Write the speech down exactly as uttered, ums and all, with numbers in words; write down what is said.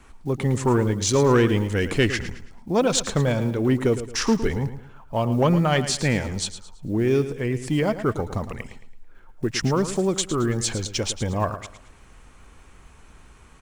Looking for an exhilarating vacation? Let us commend a week of trooping on one-night stands with a theatrical company, which mirthful experience has just been ours.